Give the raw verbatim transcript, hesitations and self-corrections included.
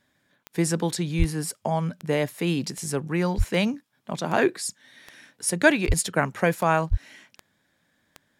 visible to users on their feed. This is a real thing, not a hoax. So go to your Instagram profile